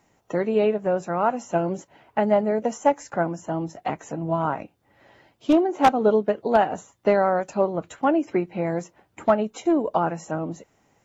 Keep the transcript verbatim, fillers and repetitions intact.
thirty-eight of those are autosomes, and then there are the sex chromosomes X and Y. Humans have a little bit less. There are a total of twenty-three pairs, twenty-two autosomes.